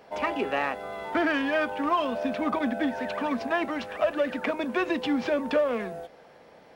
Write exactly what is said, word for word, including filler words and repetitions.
tell you that. Hey, after all, since we're going to be such close neighbors, I'd like to come and visit you sometime.